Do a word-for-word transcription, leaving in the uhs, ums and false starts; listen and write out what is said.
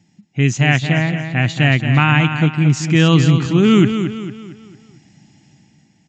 His hashtag, hashtag my cooking skills include